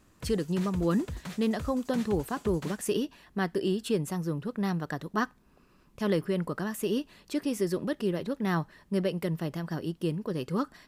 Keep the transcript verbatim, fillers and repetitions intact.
chưa được như mong muốn nên đã không tuân thủ phác đồ của bác sĩ mà tự ý chuyển sang dùng thuốc nam và cả thuốc bắc. Theo lời khuyên của các bác sĩ, trước khi sử dụng bất kỳ loại thuốc nào, người bệnh cần phải tham khảo ý kiến của thầy thuốc